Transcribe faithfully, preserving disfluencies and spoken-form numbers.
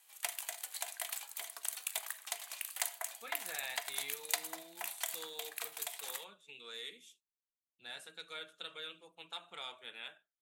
Pois é, eu sou professor de inglês, né? Só que agora eu tô trabalhando por conta própria, né?